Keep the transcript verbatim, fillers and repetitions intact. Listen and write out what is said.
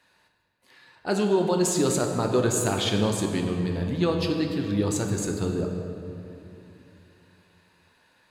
از او به عنوان سیاستمدار سرشناس بین‌المللی یاد شده که ریاست ستاد